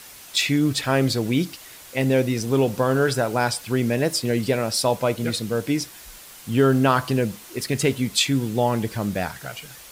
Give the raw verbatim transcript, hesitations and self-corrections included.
two times a week, and they're these little burners that last three minutes, you know, you get on a salt bike and yep. do some burpees, you're not going to, it's going to take you too long to come back. Gotcha.